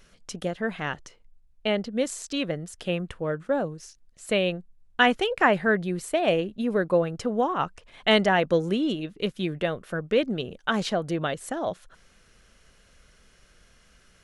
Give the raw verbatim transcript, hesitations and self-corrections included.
to get her hat, and Miss Stevens came toward Rose, saying, "I think I heard you say you were going to walk, and I believe if you don't forbid me, I shall do myself."